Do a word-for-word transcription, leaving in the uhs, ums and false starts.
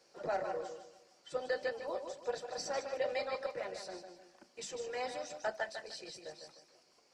per-los. Són detinguts per expressar lliurement el que pensen i sotmesos a atacs feixistes.